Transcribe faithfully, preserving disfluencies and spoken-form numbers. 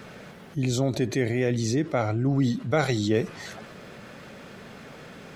Ils ont été réalisés par Louis Barillet.